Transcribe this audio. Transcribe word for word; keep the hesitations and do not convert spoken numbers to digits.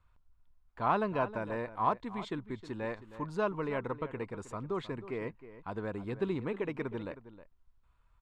காலங்காத்தால artificial பிட்ச்ல futsal விளையாடுறப்ப கிடைக்கிற சந்தோஷம் இருக்கே, அது வேற எதுலயுமே கிடைக்கிறது இல்ல.